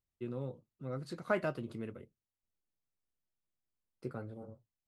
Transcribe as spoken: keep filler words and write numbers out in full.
っていうのを、まあ、学習が書いた後に決めればいい。って感じかな。